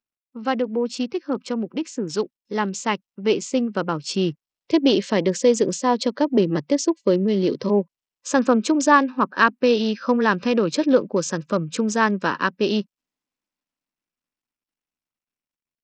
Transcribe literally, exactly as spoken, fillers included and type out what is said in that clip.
và được bố trí thích hợp cho mục đích sử dụng, làm sạch, vệ sinh và bảo trì. Thiết bị phải được xây dựng sao cho các bề mặt tiếp xúc với nguyên liệu thô. Sản phẩm trung gian hoặc a pê i không làm thay đổi chất lượng của sản phẩm trung gian và a pê i.